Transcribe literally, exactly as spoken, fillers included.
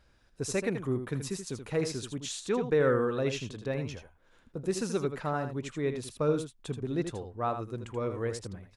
The second group consists of cases which still bear a relation to danger, but this is of a kind which we are disposed to belittle rather than to overestimate.